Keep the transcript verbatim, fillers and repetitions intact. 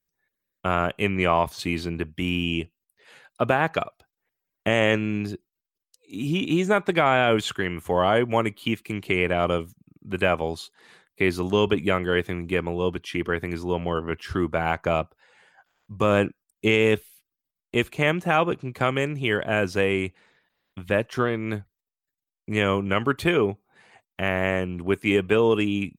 uh, in the offseason to be a backup. And he he's not the guy I was screaming for. I wanted Keith Kincaid out of the Devils. Okay, he's a little bit younger. I think we can get him a little bit cheaper. I think he's a little more of a true backup. But if if Cam Talbot can come in here as a veteran, you know, number two, and with the ability